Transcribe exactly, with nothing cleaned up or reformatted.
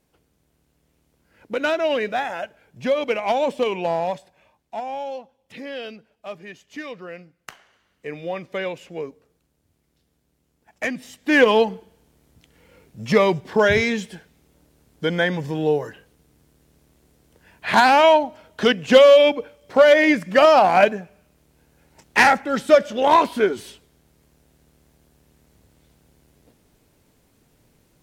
But not only that, Job had also lost all ten of his children in one fell swoop. And still, Job praised the name of the Lord. How could Job praise God after such losses?